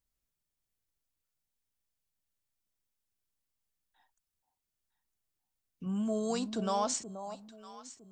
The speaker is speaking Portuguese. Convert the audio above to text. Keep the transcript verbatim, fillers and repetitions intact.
Muito, nossa.